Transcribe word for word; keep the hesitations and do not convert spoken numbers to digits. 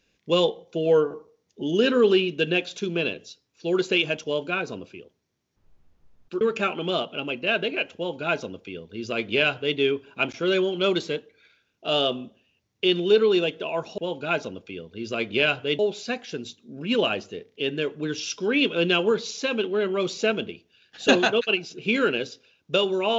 Well, for literally the next two minutes, Florida State had twelve guys on the field. We were counting them up, and I'm like, Dad, they got twelve guys on the field. He's like, yeah, they do. I'm sure they won't notice it. Um, and literally, like, the, our whole twelve guys on the field. He's like, yeah, they whole sections realized it, and we're screaming. And now we're seven. We're in row seventy, so nobody's hearing us, but we're all